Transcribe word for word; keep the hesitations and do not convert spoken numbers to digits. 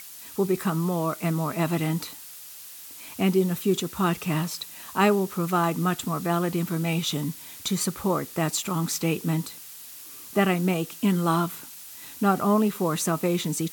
will become more and more evident. And in a future podcast, I will provide much more valid information to support that strong statement that I make in love, not only for salvation's